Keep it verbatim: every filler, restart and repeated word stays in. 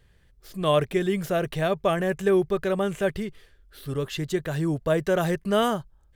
स्नॉर्केलिंगसारख्या पाण्यातल्या उपक्रमांसाठी सुरक्षेचे काही उपाय तर आहेत ना?